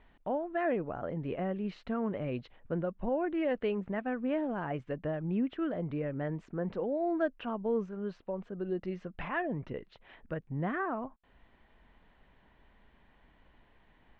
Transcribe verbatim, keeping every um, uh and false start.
All very well in the early Stone Age, when the poor dear things never realized that their mutual endearments meant all the troubles and responsibilities of parentage. But now...